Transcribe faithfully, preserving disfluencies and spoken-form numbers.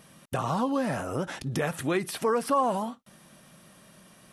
Ah, well, death waits for us all.